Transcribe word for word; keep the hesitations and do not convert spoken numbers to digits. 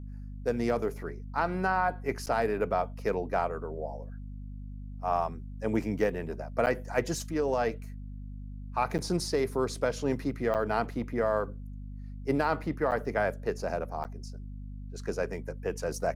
than the other three. I'm not excited about Kittle, Goddard, or Waller. Um, and we can get into that. But I, I just feel like Hawkinson's safer, especially in P P R, non-P P R. In non-P P R, I think I have Pitts ahead of Hawkinson, just because I think that Pitts has that